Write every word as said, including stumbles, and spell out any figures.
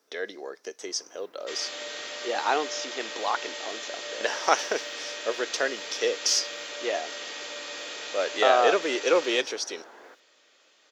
dirty work that Taysom Hill does. Yeah, I don't see him blocking punts out there. No, or returning kicks. Yeah. But yeah, uh, it'll be it'll be interesting.